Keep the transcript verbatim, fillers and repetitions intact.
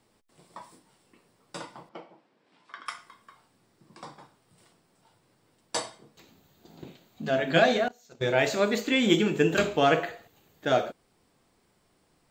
Дорогая, собирайся побыстрее, едем в Дендропарк. Так.